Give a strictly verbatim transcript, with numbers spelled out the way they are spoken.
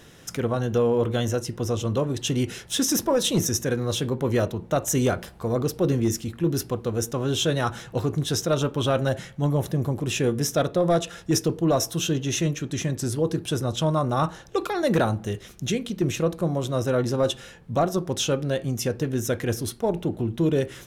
skierowany do organizacji pozarządowych, czyli wszyscy społecznicy z terenu naszego powiatu, tacy jak koła gospodyń wiejskich, kluby sportowe, stowarzyszenia, ochotnicze straże pożarne mogą w tym konkursie wystartować. Jest to pula sto sześćdziesiąt tysięcy złotych przeznaczona na lokalne granty. Dzięki tym środkom można zrealizować bardzo potrzebne inicjatywy z zakresu sportu, kultury.